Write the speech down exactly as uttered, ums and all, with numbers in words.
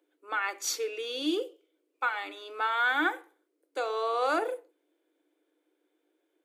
माछली पानी में तर